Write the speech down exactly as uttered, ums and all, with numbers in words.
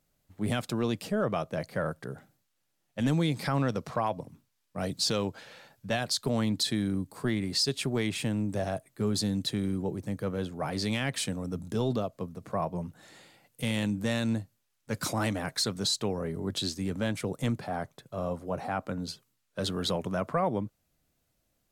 We have to really care about that character. And then we encounter the problem, right? So that's going to create a situation that goes into what we think of as rising action, or the buildup of the problem. And then the climax of the story, which is the eventual impact of what happens as a result of that problem.